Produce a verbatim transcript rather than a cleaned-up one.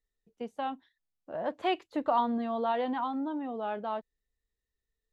ettiysem e, tek tük anlıyorlar. Yani anlamıyorlar daha